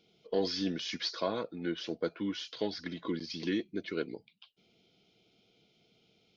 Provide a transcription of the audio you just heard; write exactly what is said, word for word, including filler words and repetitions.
Enzymes substrats ne sont pas tous transglycosylés naturellement.